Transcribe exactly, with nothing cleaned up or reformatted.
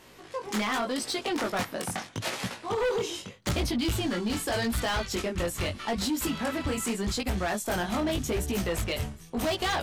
Now there's chicken for breakfast. Introducing the new Southern Style Chicken Biscuit, a juicy, perfectly seasoned chicken breast on a homemade tasting biscuit. Wake up!